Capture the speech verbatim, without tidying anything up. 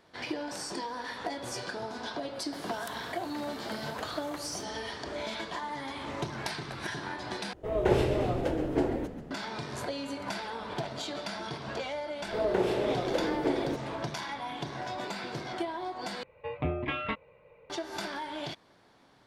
Pure star, let's go way too far. Come a little closer. I lazy clown, but you wanna get it. I, I, God, you're fine.